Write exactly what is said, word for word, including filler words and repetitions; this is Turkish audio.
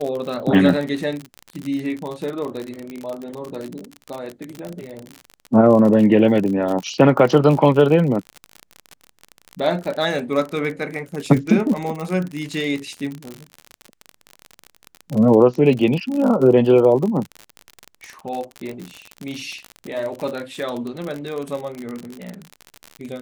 Orada. O zaten geçen D J konseri de oradaydı. Yine mimarlığın oradaydı. Gayet de güzeldi yani. Ha, ona ben gelemedim ya. Senin kaçırdığın konser değil mi? Ben ka- aynen durakta beklerken kaçırdım ama ondan sonra D J'ye yetiştiğim. Ha, orası öyle geniş mi ya? Öğrenciler aldı mı? Çok genişmiş. Yani o kadar kişi aldığını ben de o zaman gördüm yani. Güzel.